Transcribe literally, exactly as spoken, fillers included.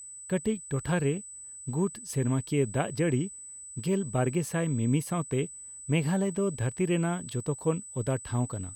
ᱠᱟᱹᱴᱤᱡ ᱴᱚᱴᱷᱟᱨᱮ ᱜᱩᱴ ᱥᱮᱨᱢᱟᱠᱤᱭᱟᱹ ᱫᱟᱜᱡᱟᱹᱲᱤ ᱜᱮᱞ ᱵᱟᱨᱜᱮᱥᱟᱭ ᱢᱤᱢᱤ ᱥᱟᱣᱛᱮ ᱢᱮᱜᱷᱟᱞᱚᱭ ᱫᱚ ᱫᱷᱟᱹᱨᱛᱤ ᱨᱮᱱᱟᱜ ᱡᱚᱛᱚᱠᱷᱚᱱ ᱚᱫᱟ ᱴᱷᱟᱣ ᱠᱟᱱᱟ ᱾